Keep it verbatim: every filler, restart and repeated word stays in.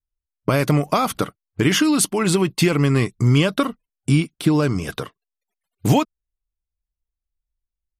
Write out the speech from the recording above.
Поэтому автор решил использовать термины «метр» и «километр». Вот